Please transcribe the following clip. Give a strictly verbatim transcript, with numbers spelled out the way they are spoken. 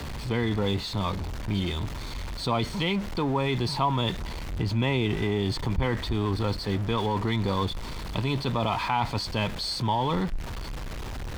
It's very, very snug. Medium. So I think the way this helmet is made is compared to, let's say, Built Well Gringos, I think it's about a half a step smaller.